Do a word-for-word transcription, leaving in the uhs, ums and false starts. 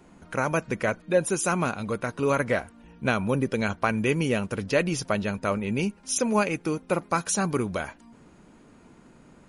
kerabat dekat, dan sesama anggota keluarga. Namun di tengah pandemi yang terjadi sepanjang tahun ini, semua itu terpaksa berubah.